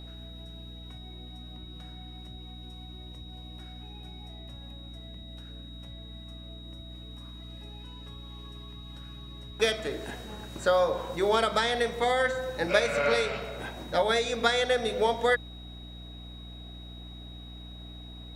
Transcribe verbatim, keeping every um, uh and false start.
Get to. So you want to band them first, and basically the way you band them, you one person